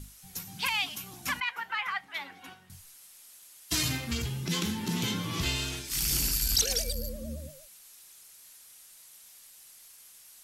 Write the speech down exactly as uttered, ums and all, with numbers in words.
Kay, come back with my husband.